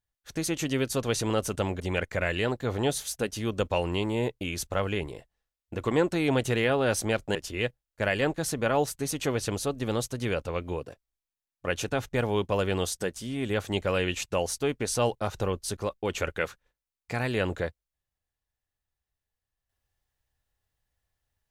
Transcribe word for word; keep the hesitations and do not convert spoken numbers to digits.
В тысяча девятьсот восемнадцатом Владимир Короленко внес в статью дополнение и исправление. Документы и материалы о смертной статье Короленко собирал с тысяча восемьсот девяносто девятого года. Прочитав первую половину статьи, Лев Николаевич Толстой писал автору цикла очерков: «Короленко.